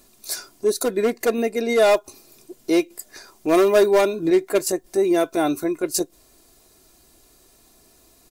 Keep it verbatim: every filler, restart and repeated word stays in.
तो इसको डिलीट करने के लिए आप एक वन बाई वन डिलीट कर सकते हैं, यहाँ पे अनफ्रेंड कर सकते हैं।